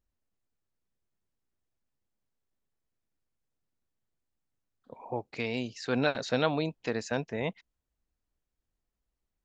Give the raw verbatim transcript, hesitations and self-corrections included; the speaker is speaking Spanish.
Ok, suena, suena muy interesante, ¿eh?